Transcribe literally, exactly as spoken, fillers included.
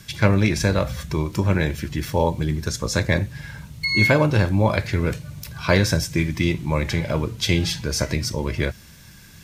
Currently it's set up to two hundred fifty-four millimeters per second. If I want to have more accurate, higher sensitivity monitoring, I would change the settings over here.